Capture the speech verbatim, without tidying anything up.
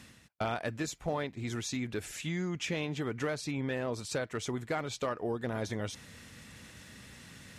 Uh, at this point, he's received a few change of address emails, et cetera, so we've got to start organizing our...